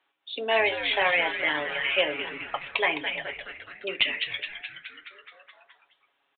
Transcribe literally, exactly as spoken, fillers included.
He married Sarah Delia Hillman of Plainfield, New Jersey.